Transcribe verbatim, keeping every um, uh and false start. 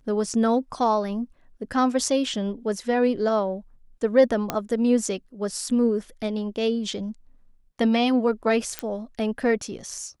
There was no calling. The conversation was very low. The rhythm of the music was smooth and engaging. The men were graceful and courteous.